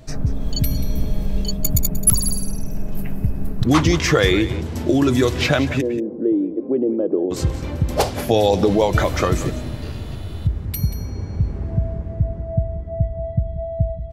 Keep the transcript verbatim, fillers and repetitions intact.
Would you trade all of your Champions League winning medals for the World Cup trophy?